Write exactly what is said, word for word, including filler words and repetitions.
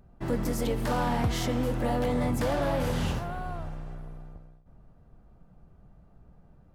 Подозреваешь и правильно делаешь.